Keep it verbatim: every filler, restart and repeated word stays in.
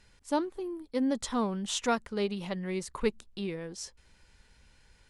Something in the tone struck Lady Henry's quick ears.